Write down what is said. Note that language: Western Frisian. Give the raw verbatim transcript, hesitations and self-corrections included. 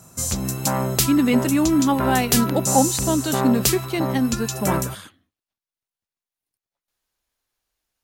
In de winterjûn hawwe wij een opkomst van tussen de fyftjin en de tweintich.